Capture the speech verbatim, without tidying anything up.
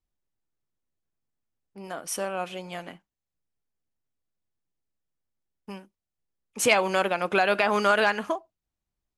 No, solo los riñones. Mm. Sí, es un órgano, claro que es un órgano.